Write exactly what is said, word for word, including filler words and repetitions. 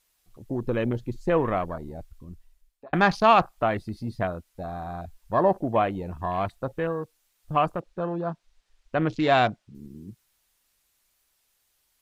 kuuntelee myöskin seuraavan jatkon. Tämä saattaisi sisältää valokuvaajien haastatel- haastatteluja, tämmöisiä